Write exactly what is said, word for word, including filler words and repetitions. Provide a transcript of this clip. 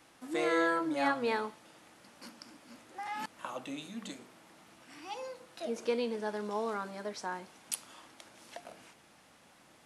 Fair meow meow. How do you do? He's getting his other molar on the other side.